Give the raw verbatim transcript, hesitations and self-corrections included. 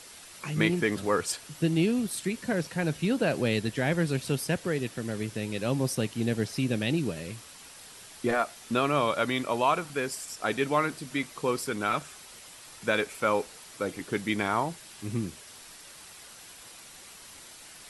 I make mean, things worse. The new streetcars kind of feel that way. The drivers are so separated from everything, it almost like you never see them anyway. Yeah, no, no. I mean, a lot of this, I did want it to be close enough that it felt like it could be now. Mm-hmm.